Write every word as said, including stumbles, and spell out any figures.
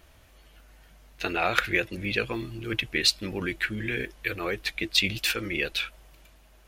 Danach werden wiederum nur die besten Moleküle erneut gezielt vermehrt.